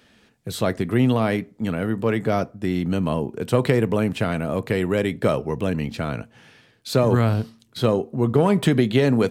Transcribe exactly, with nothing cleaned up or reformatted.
It's like the green light, you know, everybody got the memo. It's okay to blame China. Okay, ready, go. We're blaming China. So, right. so we're going to begin with